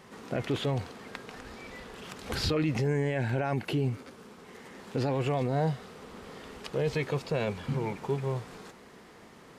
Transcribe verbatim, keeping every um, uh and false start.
Tak, tu są solidnie ramki założone. No i tylko w tym kółku, bo